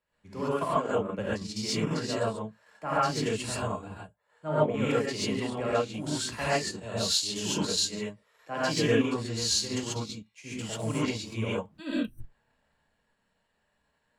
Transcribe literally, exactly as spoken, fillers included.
都会放在我们本期节目的介绍中，大家记得去参考看看。那我们也有在简介中标记故事开始还有结束的时间，大家记得利用这些时间戳记去重复练习听力哦。嗯